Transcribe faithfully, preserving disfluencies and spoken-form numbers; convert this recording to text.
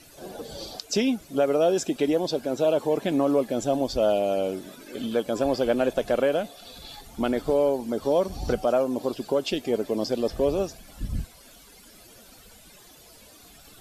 Sí, la verdad es que queríamos alcanzar a Jorge, no lo alcanzamos a, le alcanzamos a ganar esta carrera. Manejó mejor, prepararon mejor su coche, hay que reconocer las cosas.